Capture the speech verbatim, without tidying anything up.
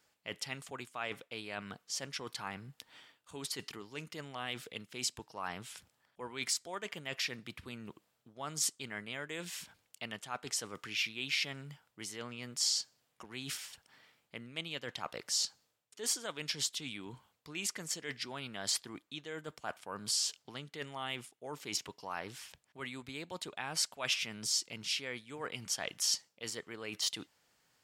at ten forty-five a.m. Central Time, hosted through LinkedIn Live and Facebook Live, where we explore the connection between one's inner narrative and the topics of appreciation, resilience, grief, and many other topics. If this is of interest to you, please consider joining us through either of the platforms, LinkedIn Live or Facebook Live, where you'll be able to ask questions and share your insights as it relates to